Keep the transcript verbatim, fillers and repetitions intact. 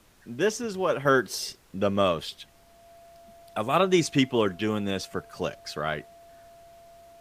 This is what hurts the most. A lot of these people are doing this for clicks, right?